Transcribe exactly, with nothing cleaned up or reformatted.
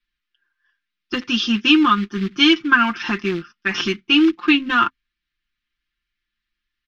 Dydy hi ddim ond yn dydd Mawrth heddiw, felly dim cwyno.